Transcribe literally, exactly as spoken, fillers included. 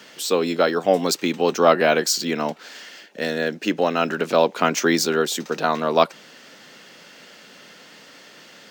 So you got your homeless people, drug addicts, you know, and people in underdeveloped countries that are super down their luck.